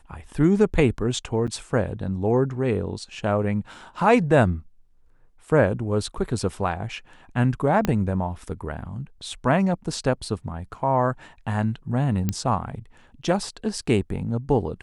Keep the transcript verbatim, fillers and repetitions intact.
I threw the papers towards Fred and Lord Rales, shouting, "Hide them!" Fred was quick as a flash, and grabbing them off the ground, sprang up the steps of my car and ran inside, just escaping a bullet